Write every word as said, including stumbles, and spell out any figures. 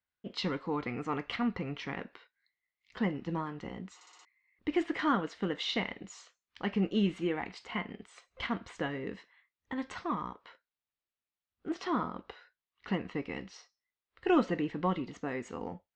nature recordings on a camping trip?" Clint demanded. "Because the car was full of shit, like an easy erect tent, camp stove, and a tarp." "The tarp," Clint figured, "could also be for body disposal.